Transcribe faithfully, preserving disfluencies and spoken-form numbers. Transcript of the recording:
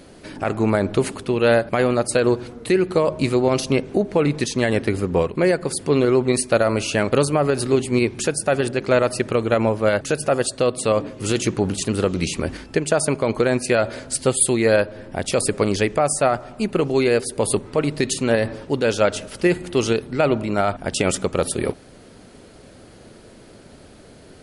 Argumentów, które mają na celu tylko i wyłącznie upolitycznianie tych wyborów. My jako Wspólny Lublin staramy się rozmawiać z ludźmi, przedstawiać deklaracje programowe, przedstawiać to, co w życiu publicznym zrobiliśmy. Tymczasem konkurencja stosuje ciosy poniżej pasa i próbuje w sposób polityczny uderzać w tych, którzy dla Lublina ciężko pracują.